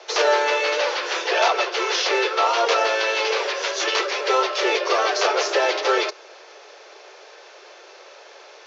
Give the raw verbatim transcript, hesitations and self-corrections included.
I'ma do shit my way, so you can go kick rocks, I'ma stack bricks.